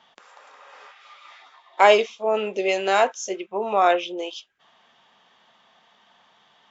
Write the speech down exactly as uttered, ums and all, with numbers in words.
айфон двенадцать бумажный